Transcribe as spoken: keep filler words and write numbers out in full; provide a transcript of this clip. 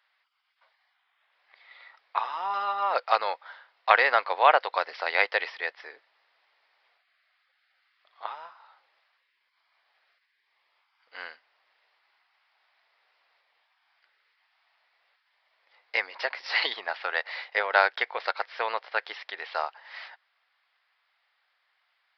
ああ、あの、あれなんか藁とかでさ、焼いたりするやつ。ああー、うん。え、めちゃくちゃいいな、それ。え、俺は結構さ、カツオのたたき好きでさ、